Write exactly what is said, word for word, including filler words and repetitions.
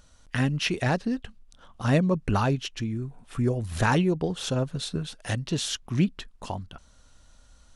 And she added, I am obliged to you for your valuable services and discreet conduct.